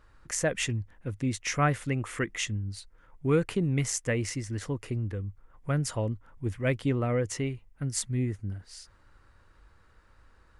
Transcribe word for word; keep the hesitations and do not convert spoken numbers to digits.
exception of these trifling frictions, work in Miss Stacy's little kingdom went on with regularity and smoothness.